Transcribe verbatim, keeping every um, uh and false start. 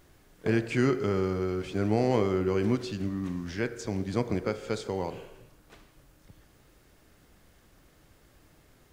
et que euh, finalement euh, le remote il nous jette en nous disant qu'on n'est pas fast forward.